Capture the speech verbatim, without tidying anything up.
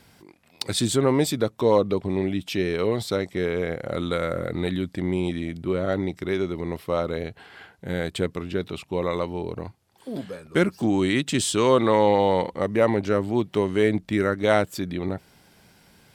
si sono messi d'accordo con un liceo, sai che al, negli ultimi due anni credo devono fare, eh, c'è il progetto scuola-lavoro. Uh, bello. Per cui ci sono, abbiamo già avuto venti ragazzi di una